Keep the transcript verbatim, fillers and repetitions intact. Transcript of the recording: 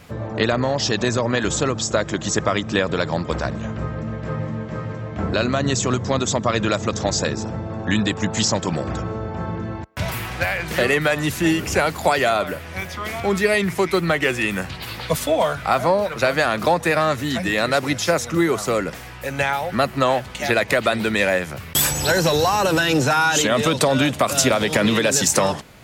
Et la Manche est désormais le seul obstacle qui sépare Hitler de la Grande-Bretagne. L'Allemagne est sur le point de s'emparer de la flotte française, l'une des plus puissantes au monde. Elle est magnifique, c'est incroyable. On dirait une photo de magazine. Avant, j'avais un grand terrain vide et un abri de chasse cloué au sol. Maintenant, j'ai la cabane de mes rêves. C'est un peu tendu de partir avec un nouvel assistant.